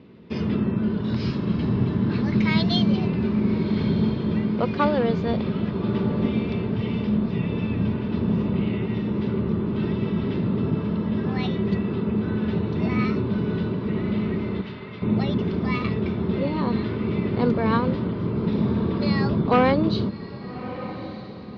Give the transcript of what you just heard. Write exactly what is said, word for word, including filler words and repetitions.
What kind is it? What color is it? White, black. White, black. Yeah. And brown? No. Orange?